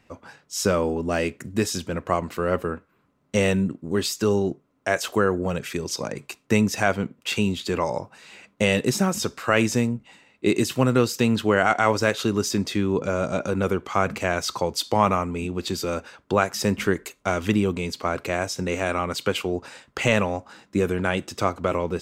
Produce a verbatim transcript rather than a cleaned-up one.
So like this has been a problem forever, and we're still at square one. It feels like things haven't changed at all, and it's not surprising. It's one of those things where I, I was actually listening to uh, another podcast called Spawn on Me, which is a Black-centric uh, video games podcast. And they had on a special panel the other night to talk about all this